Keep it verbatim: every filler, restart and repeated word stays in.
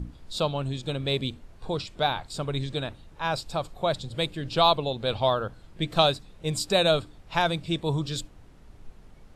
someone who's going to maybe push back, somebody who's going to ask tough questions, make your job a little bit harder, because instead of having people who just